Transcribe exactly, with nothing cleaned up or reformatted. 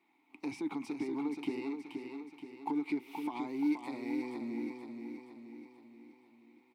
essere consapevole che quello che fai è